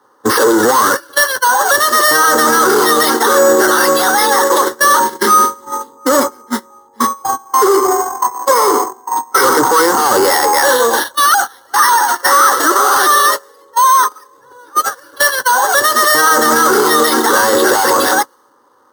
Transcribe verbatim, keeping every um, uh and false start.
So we want. Looking for you? Oh yeah, yeah. Nice job on that.